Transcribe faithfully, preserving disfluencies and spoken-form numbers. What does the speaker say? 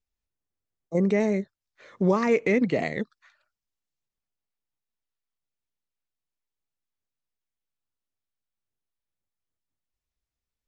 Endgame. Why Endgame?